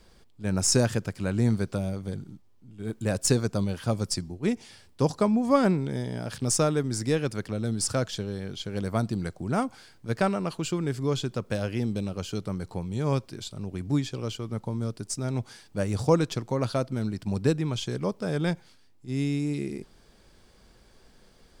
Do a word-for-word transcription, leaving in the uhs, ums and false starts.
לנסח את הכללים ולעצב את המרחב הציבורי, תוך כמובן הכנסה למסגרת וכללי משחק שרלוונטיים לכולם, וכאן אנחנו שוב נפגוש את הפערים בין הרשויות המקומיות, יש לנו ריבוי של רשויות מקומיות אצלנו, והיכולת של כל אחת מהן להתמודד עם השאלות האלה, היא